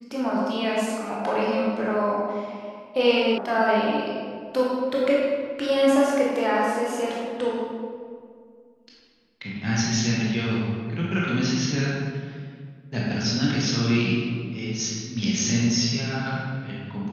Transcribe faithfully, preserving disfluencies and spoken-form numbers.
Últimos días, como por ejemplo, eh, ta de ¿tú tú qué piensas que te hace ser tú? ¿Que me hace ser yo? Creo que lo que me hace ser la persona que soy es mi esencia, el